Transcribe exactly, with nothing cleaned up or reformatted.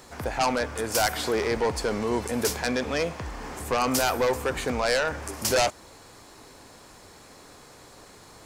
The helmet is actually able to move independently from that low friction layer. The